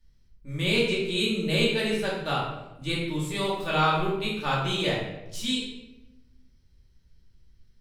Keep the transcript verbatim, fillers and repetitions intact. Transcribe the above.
में जकीन नेईं करी सकदा जे तुसें ओह् खराब रुट्टी खाद्धी ऐ। छी!